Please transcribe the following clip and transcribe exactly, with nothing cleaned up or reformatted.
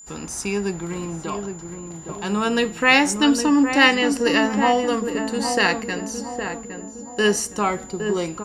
and see the green dot. And when they press them simultaneously and hold them for two seconds, they start to blink.